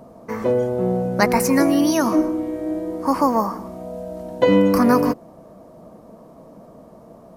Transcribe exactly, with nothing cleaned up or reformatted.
私の耳を、頬を、この子